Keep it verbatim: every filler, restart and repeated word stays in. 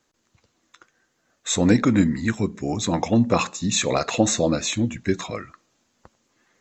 Son économie repose en grande partie sur la transformation du pétrole.